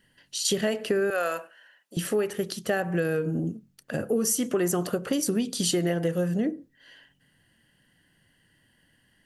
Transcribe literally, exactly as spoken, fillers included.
Je dirais que euh, il faut être équitable euh, euh, aussi pour les entreprises, oui, qui génèrent des revenus,